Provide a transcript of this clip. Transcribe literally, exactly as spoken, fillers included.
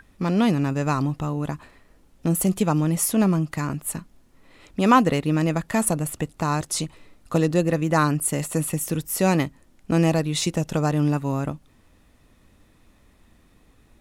Ma noi non avevamo paura, non sentivamo nessuna mancanza. Mia madre rimaneva a casa ad aspettarci, con le due gravidanze e senza istruzione non era riuscita a trovare un lavoro.